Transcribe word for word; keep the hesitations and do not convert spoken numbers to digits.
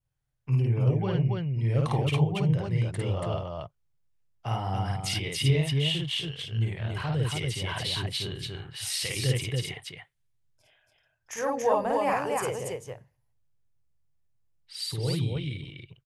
女儿问女儿口中问的那个啊、呃、姐姐是指女儿她的姐姐，还是指谁的姐姐？指我们俩的姐姐。所以